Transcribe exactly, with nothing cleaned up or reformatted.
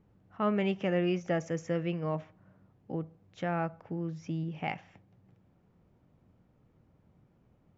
how many calories does a serving of Ochazuke have